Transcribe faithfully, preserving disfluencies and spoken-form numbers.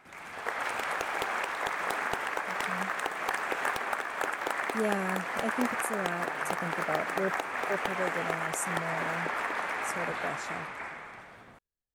Yeah, I think it's a lot to think about. We're, we're probably getting some more sort of brush up.